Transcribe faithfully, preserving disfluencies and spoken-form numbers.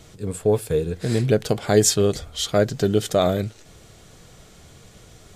im Vorfeld. Wenn dem Laptop heiß wird, schreitet der Lüfter ein.